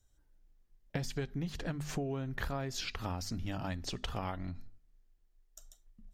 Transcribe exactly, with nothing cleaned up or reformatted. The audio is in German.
Es wird nicht empfohlen, Kreisstraßen hier einzutragen.